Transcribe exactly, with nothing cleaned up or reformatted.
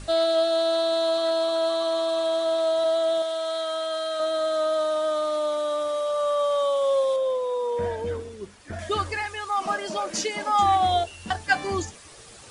do Grêmio Novo Horizontino, marca dos